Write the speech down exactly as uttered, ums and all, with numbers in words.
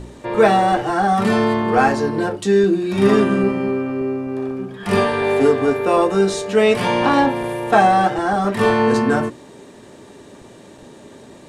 Ground, rising up to you, filled with all the strength I've found. There's nothing